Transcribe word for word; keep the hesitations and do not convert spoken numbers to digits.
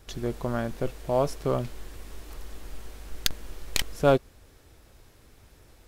the commenter post. So